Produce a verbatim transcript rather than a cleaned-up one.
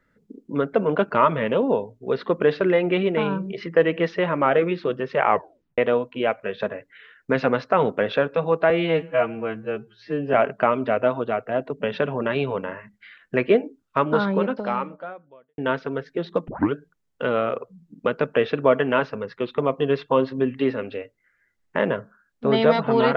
मतलब उनका काम है ना, वो वो इसको प्रेशर लेंगे ही नहीं। हाँ। इसी तरीके से हमारे भी सोच, जैसे आप कह रहे हो कि आप प्रेशर है, मैं समझता हूँ प्रेशर तो होता ही है, काम जब से जा, काम ज्यादा हो जाता है तो प्रेशर होना ही होना है। लेकिन हम हाँ उसको ये ना तो है। काम का बर्डन ना समझ के उसको अ, मतलब प्रेशर बर्डन ना समझ के उसको हम अपनी रिस्पॉन्सिबिलिटी समझे, है ना। तो नहीं, जब मैं पूरी हमारा